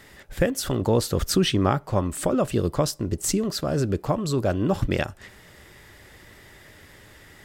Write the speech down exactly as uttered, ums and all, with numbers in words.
Fans von Ghost of Tsushima kommen voll auf ihre Kosten bzw. bekommen sogar noch mehr.